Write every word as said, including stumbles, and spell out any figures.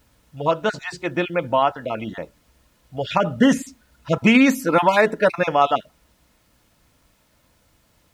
محدث جس کے دل میں بات ڈالی جائے، محدث حدیث روایت کرنے والا،